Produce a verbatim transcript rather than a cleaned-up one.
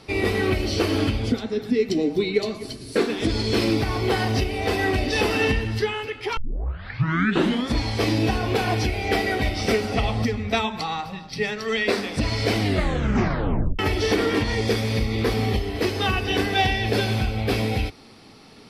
Try to dig what we are saying. Trying to come. Just talking about my generation.